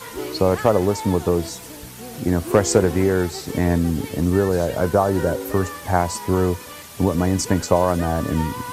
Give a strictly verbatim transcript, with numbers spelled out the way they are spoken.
So I try to listen with those, you know, fresh set of ears, and, and really I, I value that first pass through and what my instincts are on that. And